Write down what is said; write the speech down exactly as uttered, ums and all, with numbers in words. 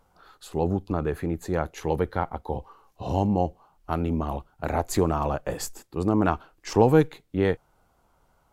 slovutná definícia človeka ako homo animal rationale est. To znamená, človek je